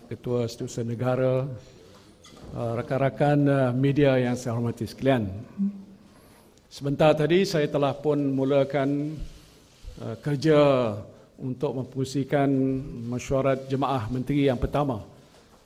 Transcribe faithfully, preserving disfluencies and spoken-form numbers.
Ketua Setiausaha Negara, rakan-rakan media yang saya hormati sekalian. Sebentar tadi saya telah pun mulakan uh, kerja untuk memfungsikan mesyuarat jemaah menteri yang pertama